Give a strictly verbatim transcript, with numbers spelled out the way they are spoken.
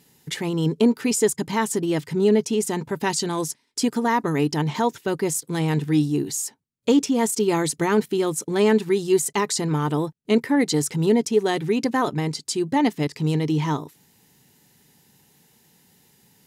Training increases capacity of communities and professionals to collaborate on health-focused land reuse. A T S D R's Brownfields Land Reuse Action Model encourages community-led redevelopment to benefit community health.